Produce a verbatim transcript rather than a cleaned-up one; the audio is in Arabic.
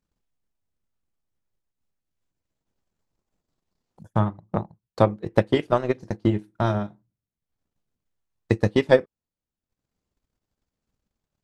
فاهمك آه. طب التكييف لو أنا جِبت تكييف آآ التكييف هيبقى